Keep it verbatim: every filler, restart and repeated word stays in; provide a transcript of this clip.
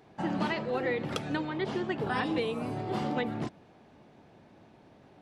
This is what I ordered. No wonder she was like laughing. Like